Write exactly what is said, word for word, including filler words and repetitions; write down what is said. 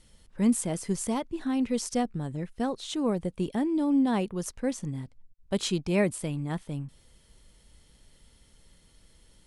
Princess, who sat behind her stepmother, felt sure that the unknown knight was Percinet, but she dared say nothing.